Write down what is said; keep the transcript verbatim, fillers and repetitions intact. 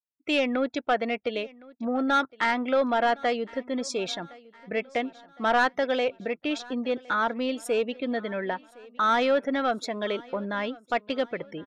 ആയിരത്തി എണ്ണൂറ്റി പതിനെട്ടിലെ മൂന്നാം ആംഗ്ലോ മറാത്ത യുദ്ധത്തിനു ശേഷം ബ്രിട്ടൻ മറാത്തകളെ ബ്രിട്ടീഷ് ഇന്ത്യൻ ആർമിയിൽ സേവിക്കുന്നതിനുള്ള ആയോധന വംശങ്ങളിൽ ഒന്നായി പട്ടികപ്പെടുത്തി.